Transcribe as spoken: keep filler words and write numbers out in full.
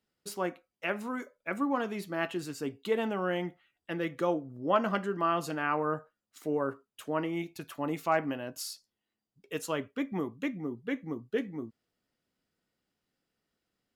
It's like every every one of these matches is they get in the ring and they go one hundred miles an hour for twenty to twenty-five minutes. It's like big move, big move, big move, big move.